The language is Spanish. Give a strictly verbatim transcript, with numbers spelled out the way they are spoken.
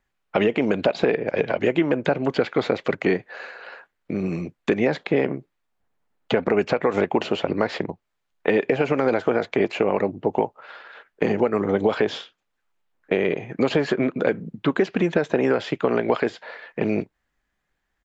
Había que inventarse, había que inventar muchas cosas porque mm, tenías que, que aprovechar los recursos al máximo. Eh, eso es una de las cosas que he hecho ahora un poco. Eh, bueno, los lenguajes. Eh, no sé, ¿tú qué experiencia has tenido así con lenguajes en,